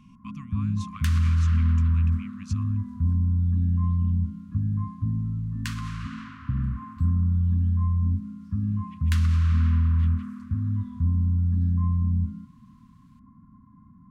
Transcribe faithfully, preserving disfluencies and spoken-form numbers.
Otherwise, I would ask you to let me resign.